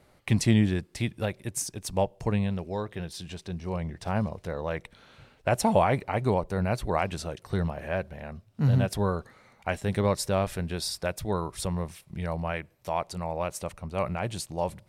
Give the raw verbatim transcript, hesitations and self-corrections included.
continue to teach. Like it's it's about putting in the work, and it's just enjoying your time out there. Like that's how I, I go out there, and that's where I just like clear my head, man. Mm-hmm. And that's where I think about stuff, and just that's where some of, you know, my thoughts and all that stuff comes out. And I just loved